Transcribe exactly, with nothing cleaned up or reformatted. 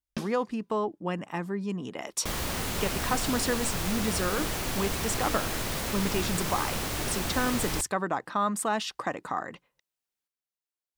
Real people whenever you need it. Get the customer service you deserve with Discover. Limitations apply. See terms at discover.com slash credit card.